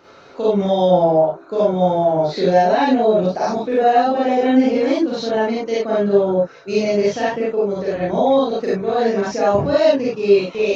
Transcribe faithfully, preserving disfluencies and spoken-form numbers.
como, como ciudadanos no estamos preparados para grandes eventos, solamente cuando vienen desastres como terremotos, temblores demasiado fuertes, que, que